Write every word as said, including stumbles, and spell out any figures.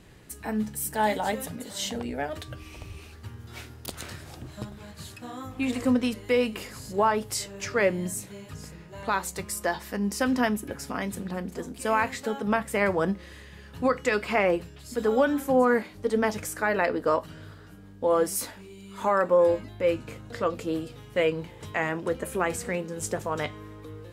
and skylights. I'm going to show you around. Usually come with these big white trims, plastic stuff, and sometimes it looks fine, sometimes it doesn't. So I actually thought the Max Air one worked okay, but the one for the Dometic skylight we got was horrible, big, clunky thing um, with the fly screens and stuff on it.